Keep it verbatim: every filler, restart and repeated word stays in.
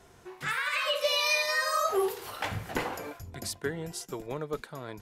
I do! Experience the one-of-a-kind